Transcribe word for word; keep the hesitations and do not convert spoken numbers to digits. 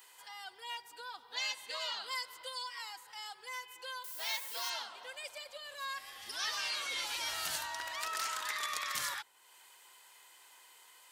M, let's go. Let's go. Let's go S M, let's go. Let's go. Indonesia juara. Juara Indonesia.